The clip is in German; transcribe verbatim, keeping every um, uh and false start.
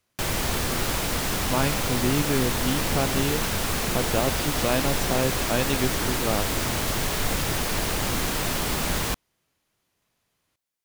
Mein Kollege Liikanen hat dazu seinerzeit einiges gesagt.